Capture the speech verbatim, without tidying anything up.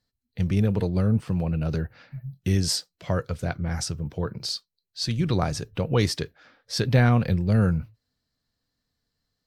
and being able to learn from one another is part of that massive importance. So utilize it. Don't waste it. Sit down and learn